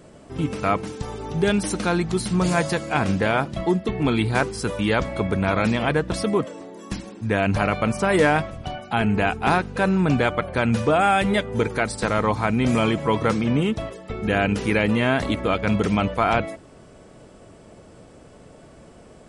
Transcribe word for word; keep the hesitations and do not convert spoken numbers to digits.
kitab, dan sekaligus mengajak Anda untuk melihat setiap kebenaran yang ada tersebut. Dan harapan saya, Anda akan mendapatkan banyak berkat secara rohani melalui program ini, dan kiranya itu akan bermanfaat